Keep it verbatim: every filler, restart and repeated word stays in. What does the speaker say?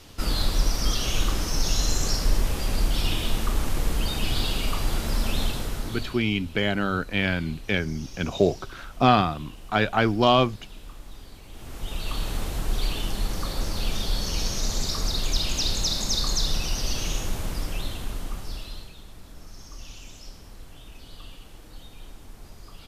Between Banner and and and Hulk. Um, I I loved.